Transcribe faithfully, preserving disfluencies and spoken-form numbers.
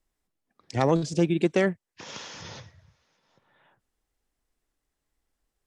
How long does it take you to get there?